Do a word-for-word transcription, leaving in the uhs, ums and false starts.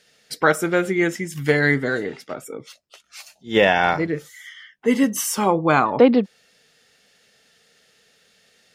expressive as he is, he's very, very expressive. Yeah. They did, they did so well. They did.